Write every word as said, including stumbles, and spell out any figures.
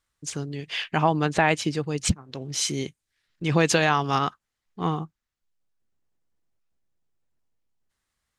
子女，然后我们在一起就会抢东西。你会这样吗？嗯